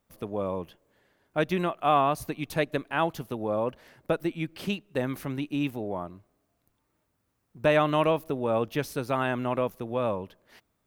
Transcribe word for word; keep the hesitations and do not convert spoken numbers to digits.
the world. I do not ask that you take them out of the world, but that you keep them from the evil one. They are not of the world, just as I am not of the world.